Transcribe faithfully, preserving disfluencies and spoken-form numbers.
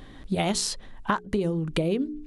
Yes, at the old game.